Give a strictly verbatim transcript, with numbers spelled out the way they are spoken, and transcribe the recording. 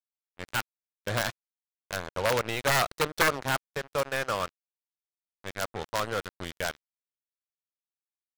นะครับนะฮะแต่ว่าวันนี้ก็เจ้มจนครับเจ้มจนแน่นอนนะครับหัวข้อที่เราจะคุยกัน